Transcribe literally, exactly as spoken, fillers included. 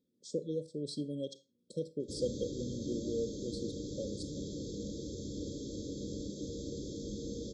Shortly after receiving it, Cuthbert said that winning the award was his proudest moment.